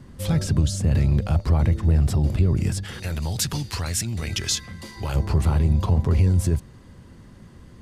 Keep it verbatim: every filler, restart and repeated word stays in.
flexible setting up product rental periods, and multiple pricing ranges, while providing comprehensive